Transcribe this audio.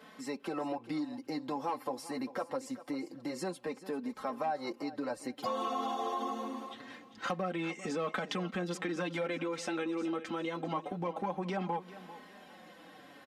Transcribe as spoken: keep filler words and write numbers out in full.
que le mobile est de renforcer les capacités des inspecteurs du travail et de la sécurité. Habari za wakati mpenzi msikilizaji wa Radio Isanganiro, ni matumaini yangu makubwa kuwa hujambo